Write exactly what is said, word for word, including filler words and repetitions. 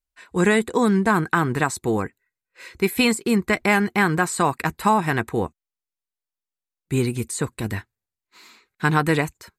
och röjt undan andra spår. Det finns inte en enda sak att ta henne på. Birgit suckade. Han hade rätt.